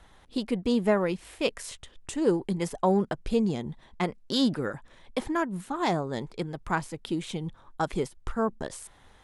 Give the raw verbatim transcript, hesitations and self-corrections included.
He could be very fixed, too, in his own opinion, and eager, if not violent, in the prosecution of his purpose.